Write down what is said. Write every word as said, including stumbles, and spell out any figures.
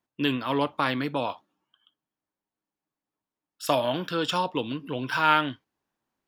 หนึ่งเอารถไปไม่บอกสองเธอชอบหลงหลงทาง